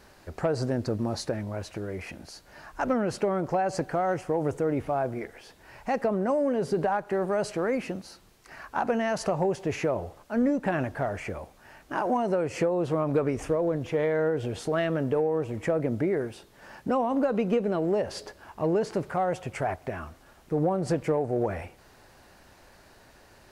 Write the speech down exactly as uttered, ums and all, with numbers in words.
the president of Mustang Restorations. I've been restoring classic cars for over thirty-five years. Heck, I'm known as the doctor of restorations. I've been asked to host a show, a new kind of car show. Not one of those shows where I'm going to be throwing chairs or slamming doors or chugging beers. No, I'm going to be giving a list, a list of cars to track down, the ones that drove away.